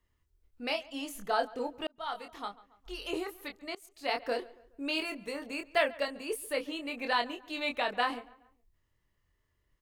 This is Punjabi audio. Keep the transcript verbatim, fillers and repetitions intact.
ਮੈਂ ਇਸ ਗੱਲ ਤੋਂ ਪ੍ਰਭਾਵਿਤ ਹਾਂ ਕੀ ਇਹ ਫਿਟਨੈਸ ਟਰੈਕਰ ਮੇਰੇ ਦਿਲ ਦੀ ਧੜਕਣ ਦੀ ਸਹੀ ਨਿਗਰਾਨੀ ਕਿਵੇਂ ਕਰਦਾ ਹੈ।